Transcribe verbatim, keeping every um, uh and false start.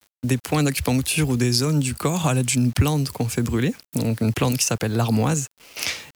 des points d'acupuncture ou des zones du corps à l'aide d'une plante qu'on fait brûler, donc une plante qui s'appelle l'armoise.